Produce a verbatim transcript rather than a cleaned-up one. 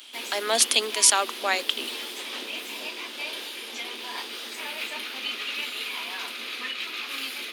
I must think this out quietly.